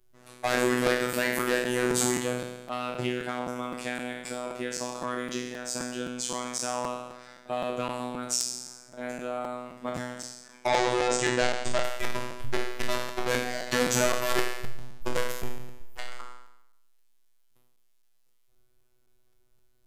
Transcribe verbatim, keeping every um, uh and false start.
I would like to thank for getting here this weekend. Uh, Peter Calvin, my mechanic, uh, P S L Cardi, G S Engines, Ronnie Sala, uh, Bell Helmets, and uh, my parents. All of us get back to back. Good job.